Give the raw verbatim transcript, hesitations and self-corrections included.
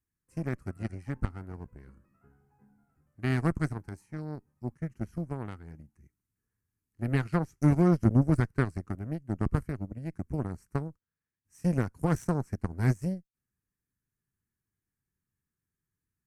t il être dirigé par un Européen? Les représentations occultent souvent la réalité. L'émergence heureuse de nouveaux acteurs économiques ne doit pas faire oublier que pour l'instant, si la croissance est en Asie,